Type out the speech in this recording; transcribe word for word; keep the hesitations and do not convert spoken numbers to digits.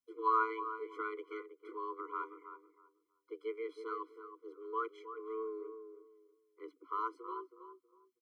whine and try to get twelve or higher. To give yourself as much room as possible